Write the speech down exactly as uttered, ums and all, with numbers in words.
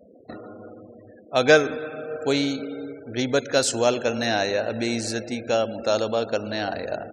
अगर कोई गीबत का सवाल करने आया, बेइज्जती का मुतालबा करने आया,